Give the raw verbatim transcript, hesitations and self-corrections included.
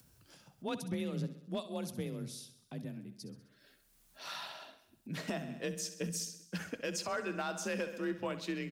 What's Baylor's what what is Baylor's identity too? Man, it's it's it's hard to not say a three-point shooting